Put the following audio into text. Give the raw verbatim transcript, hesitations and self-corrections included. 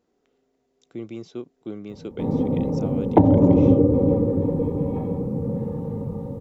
Green Bean Soup Green Bean Soup and Sweet and Sour Deep Fried Fish